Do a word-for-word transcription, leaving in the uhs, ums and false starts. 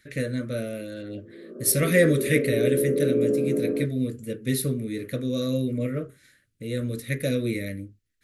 انا ب... الصراحه هي مضحكه، عارف انت لما تيجي تركبهم وتدبسهم ويركبوا بقى اول مره، هي مضحكه قوي يعني.